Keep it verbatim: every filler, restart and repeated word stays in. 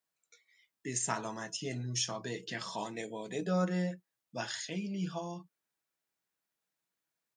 به سلامتی نوشابه که خانواده داره و خیلیها